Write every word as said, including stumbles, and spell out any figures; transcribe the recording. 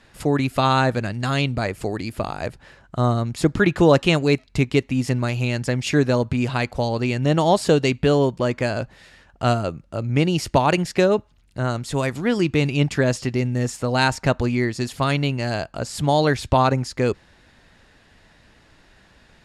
forty-five and a nine by forty-five. Um, so pretty cool. I can't wait to get these in my hands. I'm sure they'll be high quality. And then also they build like a a, a mini spotting scope. Um, so I've really been interested in this the last couple years, is finding a, a smaller spotting scope